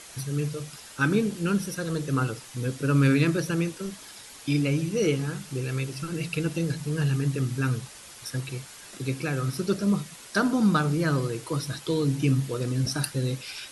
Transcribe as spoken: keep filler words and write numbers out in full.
pensamientos, a mí no necesariamente malos, me- pero me venían pensamientos y la idea de la meditación es que no tengas, tengas la mente en blanco. O sea que, porque claro, nosotros estamos tan bombardeados de cosas todo el tiempo, de mensajes, de,